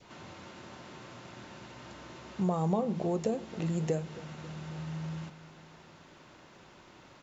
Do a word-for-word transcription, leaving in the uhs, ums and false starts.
мама года лида